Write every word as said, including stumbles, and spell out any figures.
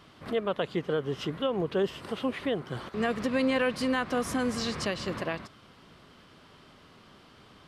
Nie ma takiej tradycji w domu, to, jest, to są święta. No gdyby nie rodzina, to sens życia się traci.